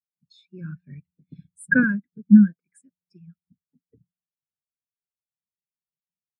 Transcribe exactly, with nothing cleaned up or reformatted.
she offered. Scott would not accept the deal.